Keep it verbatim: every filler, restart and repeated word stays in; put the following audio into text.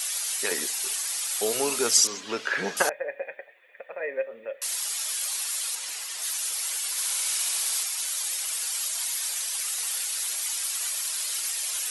Ya, omurgasızlık. Aynı anda.